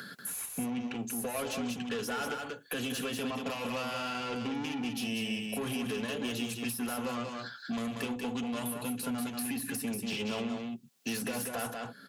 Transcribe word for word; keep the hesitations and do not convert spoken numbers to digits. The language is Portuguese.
muito forte, muito pesada, que a gente vai ter uma prova domingo de corrida, né? E a gente precisava manter um pouco do nosso condicionamento físico, assim, de não desgastar